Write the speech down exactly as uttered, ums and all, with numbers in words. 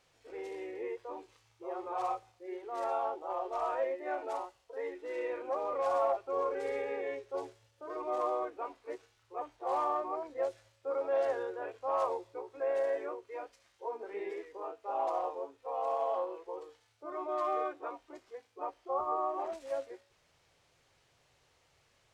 Riitum, ja lapsi, lainalaidena, risirnu raatu riitum, turmuusam klik, lapsaamun jät, turmelde kauksu pleejuk jät, on riikla taavun kalpus, turmuusam klik, lapsaamun jät.